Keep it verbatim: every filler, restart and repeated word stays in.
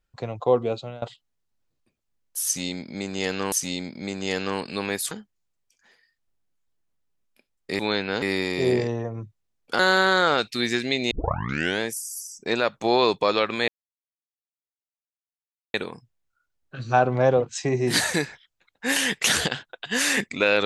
que nunca volvió a sonar. Si mi niña no, si mi niña no, no me suena, es buena. Eh, Eh, ah, tú dices mi niña, es el apodo, Pablo Armero. Armero, sí, sí. Claro,